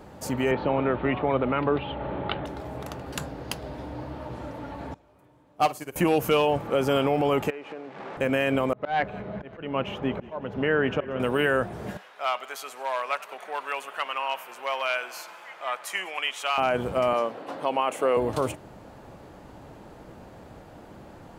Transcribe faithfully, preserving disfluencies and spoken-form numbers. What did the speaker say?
C B A cylinder for each one of the members. Obviously the fuel fill is in a normal location, and then on the back, they pretty much, the compartments mirror each other in the rear, uh, but this is where our electrical cord reels are coming off, as well as uh, two on each side, uh, Helmatro Hurst